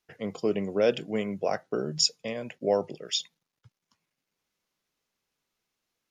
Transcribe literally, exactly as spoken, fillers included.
including red-winged blackbirds and warblers.